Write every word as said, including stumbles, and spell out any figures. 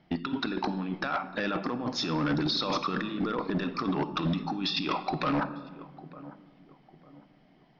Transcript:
di tutte le comunità è la promozione del software libero e del prodotto di cui si occupano.